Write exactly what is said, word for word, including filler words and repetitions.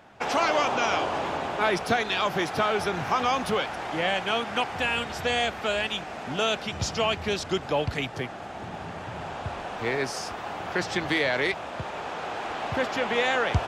Try one now. Now he's taken it off his toes and hung on to it. Yeah, no knockdowns there for any lurking strikers. Good goalkeeping. Here's Christian Vieri. Christian Vieri.